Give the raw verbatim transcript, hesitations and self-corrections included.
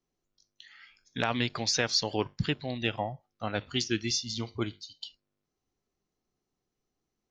L'armée conserve son rôle prépondérant dans la prise de décision politique.